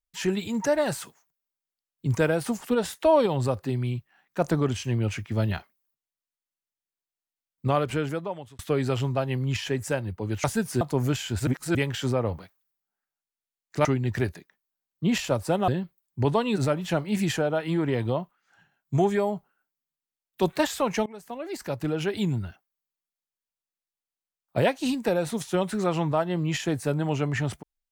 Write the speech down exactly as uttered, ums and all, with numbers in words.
czyli interesów. Interesów, które stoją za tymi kategorycznymi oczekiwaniami. No ale przecież wiadomo, co stoi za żądaniem niższej ceny powietrza. Klasycy to wyższy, większy zarobek. Czujny krytyk. Niższa cena, bo do nich zaliczam i Fischera, i Juriego, mówią, to też są ciągle stanowiska, tyle że inne. A jakich interesów stojących za żądaniem niższej ceny możemy się spodziewać?